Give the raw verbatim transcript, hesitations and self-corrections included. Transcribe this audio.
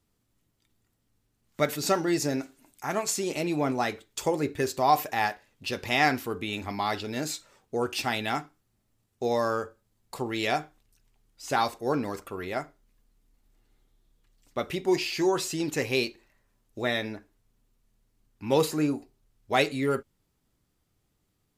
But for some reason, I don't see anyone like totally pissed off at Japan for being homogenous, or China, or Korea, South or North Korea. But people sure seem to hate when mostly white Europe